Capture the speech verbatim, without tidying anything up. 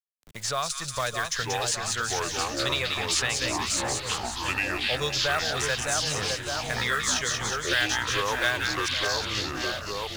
Exhausted by their tremendous exertions, many of them sank. Although the battle was at its end, and the earth shook with crashing batteries.